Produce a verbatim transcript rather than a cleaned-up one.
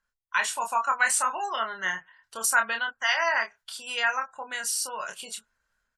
as fofocas vai só rolando, né? Tô sabendo até que ela começou, que tipo,